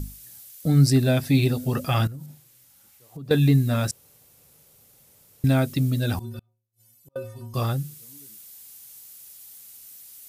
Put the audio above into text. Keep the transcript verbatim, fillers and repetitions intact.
उन्ज़िला फ़ीहिल क़ुरआन हुदल लिन्नास बायिनातिम मिनल हुदा वल फ़ुरक़ान